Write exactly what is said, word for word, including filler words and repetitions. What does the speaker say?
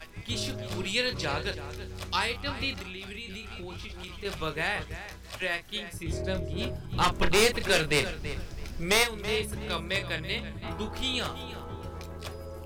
किश courier जागर item दी delivery दी कोशिश कीते बगैर ट्रैकिंग सिस्टम गी अपडेट करदे। मैं उं'दे इस कम्मै कन्नै दुखी आं।